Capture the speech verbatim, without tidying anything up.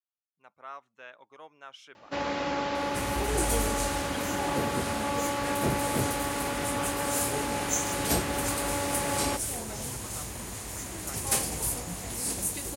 Naprawdę ogromna szyba.